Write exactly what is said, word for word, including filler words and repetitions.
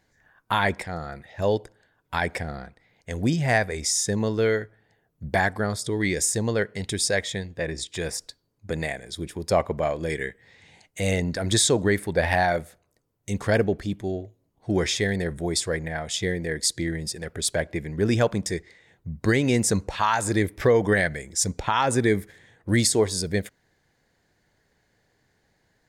icon, health icon. And we have a similar background story, a similar intersection that is just bananas, which we'll talk about later. And I'm just so grateful to have incredible people who are sharing their voice right now, sharing their experience and their perspective, and really helping to bring in some positive programming, some positive resources of information.